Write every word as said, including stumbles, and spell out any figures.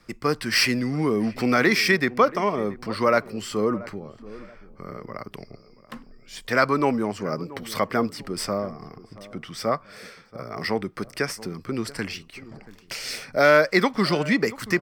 des potes chez nous, euh, ou qu'on allait chez des potes hein, pour jouer à la console, ou pour... Euh, euh, voilà, donc, c'était la bonne ambiance, voilà, donc pour se rappeler un petit peu ça, un petit peu tout ça, euh, un genre de podcast un peu nostalgique. Euh, et donc aujourd'hui, bah, écoutez,